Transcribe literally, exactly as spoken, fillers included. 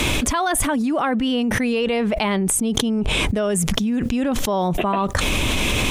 Tell us how you are being creative and sneaking those be- beautiful fall